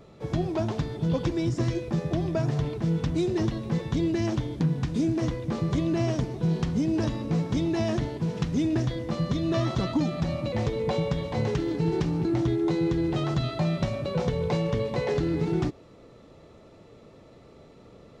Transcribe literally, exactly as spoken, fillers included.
Umba, okimi say, umba, ine, ine, ine, ine, ine, ine, ine, ine, kaku.